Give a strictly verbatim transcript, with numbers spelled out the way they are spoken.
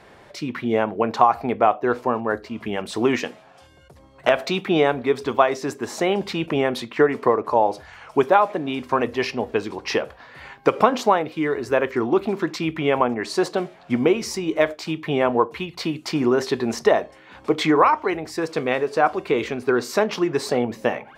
T P M when talking about their firmware T P M solution. F T P M gives devices the same T P M security protocols without the need for an additional physical chip. The punchline here is that if you're looking for T P M on your system, you may see F T P M or P T T listed instead, but to your operating system and its applications, they're essentially the same thing.